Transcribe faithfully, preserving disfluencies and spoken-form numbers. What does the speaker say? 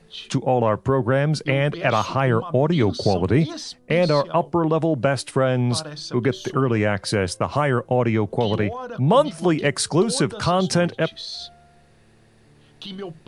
to all our programs and at a higher audio quality, and our upper-level best friends who get the early access, the higher audio quality, monthly exclusive content. Ep-